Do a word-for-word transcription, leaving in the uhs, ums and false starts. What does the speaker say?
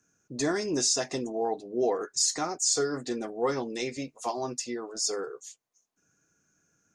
During the Second World War, Scott served in the Royal Navy Volunteer Reserve.